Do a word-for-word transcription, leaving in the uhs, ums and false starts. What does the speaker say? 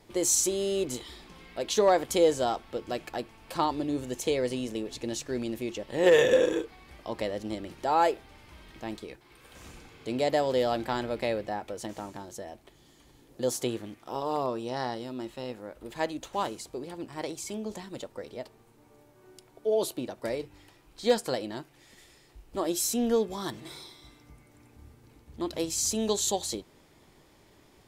this seed. Like, sure, I have a tears up, but, like, I can't maneuver the tear as easily, which is going to screw me in the future. Okay, that didn't hit me. Die! Thank you. Didn't get a Devil Deal, I'm kind of okay with that, but at the same time, I'm kind of sad. Little Steven. Oh, yeah, you're my favourite. We've had you twice, but we haven't had a single damage upgrade yet. Or speed upgrade. Just to let you know. Not a single one. Not a single sausage.